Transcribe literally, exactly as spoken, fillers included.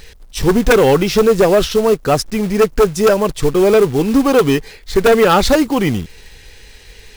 ছবিটার অডিশনে যাওয়ার সময় কাস্টিং ডিরেক্টর যে আমার ছোটবেলার বন্ধু বেরোবে সেটা আমি আশাই করিনি।